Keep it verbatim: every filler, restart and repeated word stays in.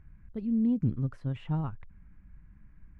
but you needn't look so shocked.